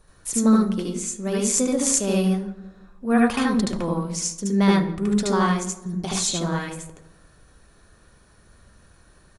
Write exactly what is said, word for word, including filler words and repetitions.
Monkeys raised in the scale were a counterpoise to men brutalized and bestialized.